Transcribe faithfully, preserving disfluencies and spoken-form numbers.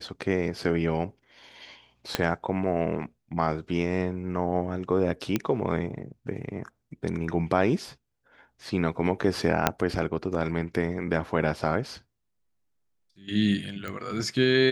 Eso que se vio sea como más bien no algo de aquí, como de, de, de ningún país, sino como que sea pues algo totalmente de afuera, ¿sabes? Sí, la verdad es que